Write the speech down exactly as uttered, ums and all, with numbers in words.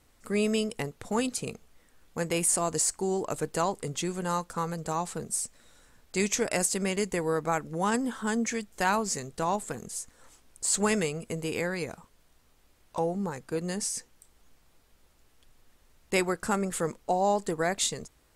screaming and pointing when they saw the school of adult and juvenile common dolphins. Dutra estimated there were about one hundred thousand dolphins swimming in the area. Oh my goodness. They were coming from all directions.